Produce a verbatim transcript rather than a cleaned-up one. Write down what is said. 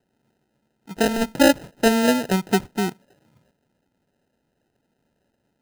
Then we press and then enter speech.